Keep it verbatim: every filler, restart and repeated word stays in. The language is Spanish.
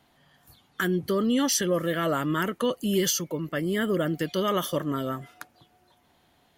Antonio se lo regala a Marco y es su compañía durante toda la jornada.